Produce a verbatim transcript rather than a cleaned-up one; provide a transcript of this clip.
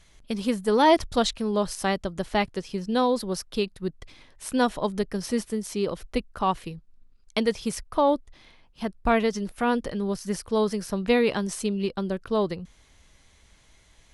In his delight, Plushkin lost sight of the fact that his nose was caked with snuff of the consistency of thick coffee, and that his coat had parted in front and was disclosing some very unseemly underclothing.